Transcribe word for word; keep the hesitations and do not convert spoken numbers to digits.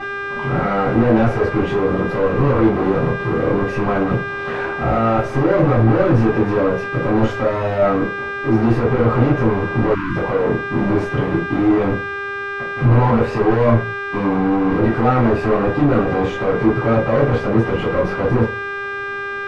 Я мясо исключил из рациона, ну, рыбу я вот максимально. Сложно в городе это делать, потому что здесь, во-первых, ритм более такой быстрый, и много всего рекламы и всего накидано, то есть что ты куда-то торопишься, быстро что-то схватил,